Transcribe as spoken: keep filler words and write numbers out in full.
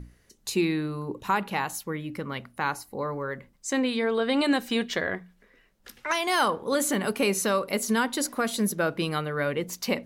to podcasts where you can like fast forward. Cindy, you're living in the future. I know. Listen, okay, so it's not just questions about being on the road, it's tips.